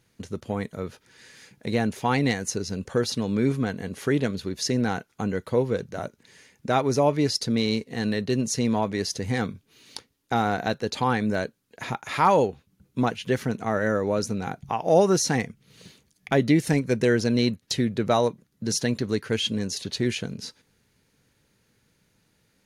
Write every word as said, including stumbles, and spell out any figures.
to the point of, again, finances and personal movement and freedoms. We've seen that under COVID. That that was obvious to me, and it didn't seem obvious to him uh, at the time that h- how much different our era was than that. All the same, I do think that there is a need to develop distinctively Christian institutions.